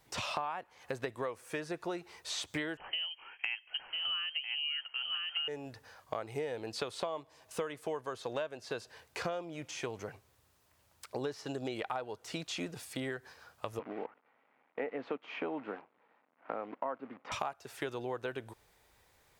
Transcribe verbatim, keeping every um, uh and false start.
taught as they grow physically, spiritually, and on Him. And so Psalm thirty-four verse eleven says, "Come, you children, listen to me. I will teach you the fear of the Lord." And, and so children um, are to be taught to fear the Lord. They're to